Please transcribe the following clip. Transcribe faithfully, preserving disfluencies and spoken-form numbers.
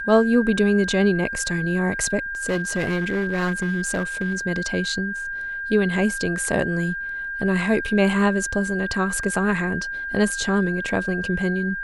"Well, you'll be doing the journey next, Tony, I expect," said Sir Andrew, rousing himself from his meditations. "You and Hastings, certainly, and I hope you may have as pleasant a task as I had, and as charming a travelling companion."